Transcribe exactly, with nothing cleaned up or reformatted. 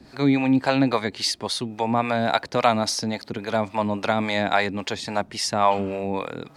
unikalnego w jakiś sposób, bo mamy aktora na scenie, który gra w monodramie, a jednocześnie napisał